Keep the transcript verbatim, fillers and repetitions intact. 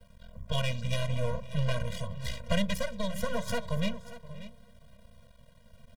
por el diario La Razón. Para empezar, Gonzalo Jácome